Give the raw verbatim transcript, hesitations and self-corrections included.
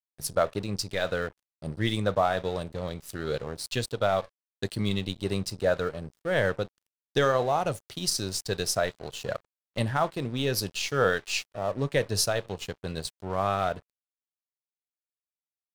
it's about getting together and reading the Bible and going through it, or it's just about the community getting together in prayer. But there are a lot of pieces to discipleship. And how can we as a church uh, look at discipleship in this broad